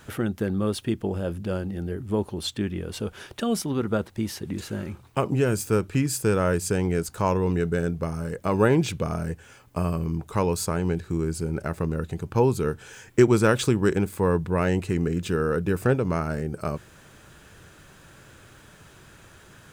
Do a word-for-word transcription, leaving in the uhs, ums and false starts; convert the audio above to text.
different than most people have done in their vocal studio. So tell us a little bit about the piece that you sang. Um, yes, the piece that I sang is called Romeo Band, by, arranged by um, Carlos Simon, who is an Afro-American composer. It was actually written for Brian K. Major, a dear friend of mine. Uh,